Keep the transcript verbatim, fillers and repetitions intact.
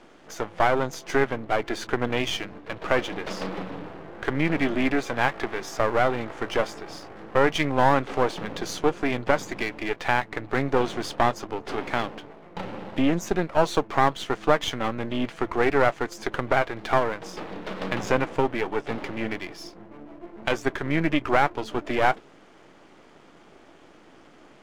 of violence driven by discrimination and prejudice. Community leaders and activists are rallying for justice, urging law enforcement to swiftly investigate the attack and bring those responsible to account. The incident also prompts reflection on the need for greater efforts to combat intolerance and xenophobia within communities. As the community grapples with the